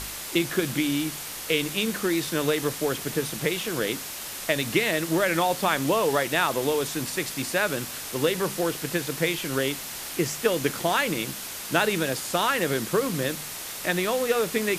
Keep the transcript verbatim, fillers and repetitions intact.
It could be an increase in the labor force participation rate. And again, we're at an all-time low right now, the lowest since sixty-seven. The labor force participation rate is still declining, not even a sign of improvement. And the only other thing they